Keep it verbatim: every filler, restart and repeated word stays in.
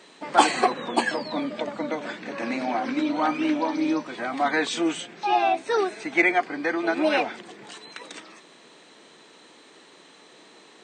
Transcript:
Que tenía un amigo, amigo, amigo que se llama Jesús. Jesús. Si quieren aprender una nueva.